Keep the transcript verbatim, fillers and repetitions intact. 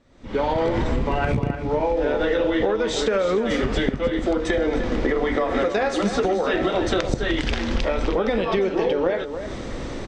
Dogs, five line roll. Yeah, they get a week or the stove. thirty-four ten, they get a week off. But that's before. Middle Tennessee. We're going to do it the direct.